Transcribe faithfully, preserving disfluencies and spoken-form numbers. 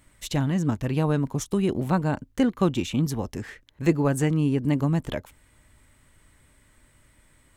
Ściany z materiałem kosztuje, uwaga, tylko dziesięć złotych. Wygładzenie jednego metra